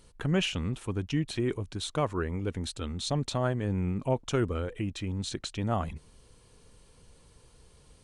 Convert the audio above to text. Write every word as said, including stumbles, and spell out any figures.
commissioned for the duty of discovering Livingstone sometime in October eighteen sixty-nine.